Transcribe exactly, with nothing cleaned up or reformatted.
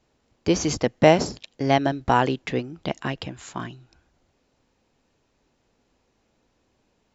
This is the best lemon barley drink that I can find.